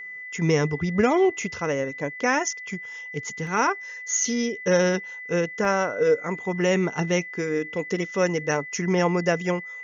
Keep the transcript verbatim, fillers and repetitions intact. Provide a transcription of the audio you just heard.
tu mets un bruit blanc, tu travailles avec un casque, tu, et cetera. Si euh, euh, tu as euh, un problème avec euh, ton téléphone, eh ben, tu le mets en mode avion